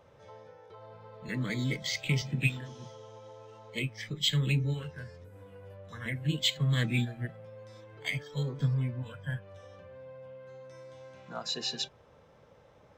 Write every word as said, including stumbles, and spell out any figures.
and my lips kiss the beloved. They touch on my water. When I reach for my beloved, I hold on my water. Narcissus.